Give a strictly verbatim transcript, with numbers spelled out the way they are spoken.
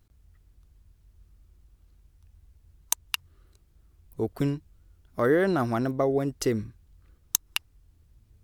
Okun, ɔyere na hɔn ba wɔ ntam.